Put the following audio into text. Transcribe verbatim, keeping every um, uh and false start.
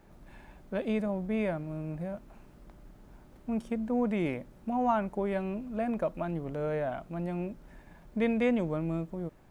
และอีโทบี้อ่ะมึงเถอะมึงคิดดูดิเมื่อวานกูยังเล่นกับมันอยู่เลยอ่ะมันยังดิ้นดิ้นอยู่บนมือกูอยู่